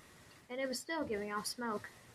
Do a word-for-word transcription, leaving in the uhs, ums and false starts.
And it was still giving off smoke.